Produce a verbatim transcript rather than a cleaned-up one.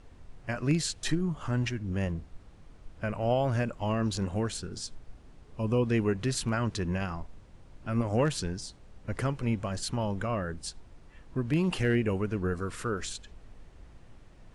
at least two hundred men, and all had arms and horses, although they were dismounted now, and the horses, accompanied by small guards, were being carried over the river first.